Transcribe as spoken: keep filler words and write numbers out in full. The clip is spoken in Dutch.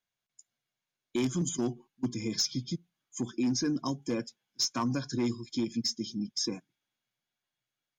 Evenzo moet de herschikking voor eens en altijd de standaard regelgevingstechniek zijn.